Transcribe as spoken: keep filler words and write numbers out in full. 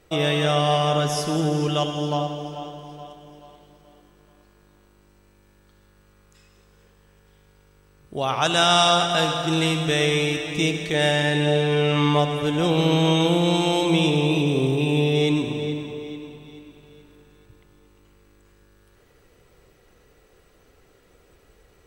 या रसूल अल्लाह वअला अहल बैतिकल मज़लूमीन